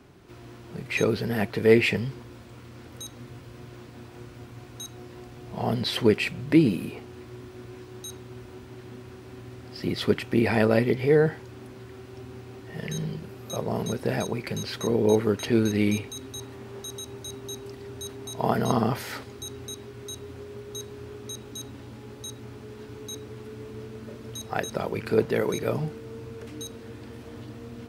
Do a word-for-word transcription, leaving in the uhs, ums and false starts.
We've chosen activation on switch B. See switch B highlighted here, and along with that we can scroll over to the on-off. I thought we could. There we go.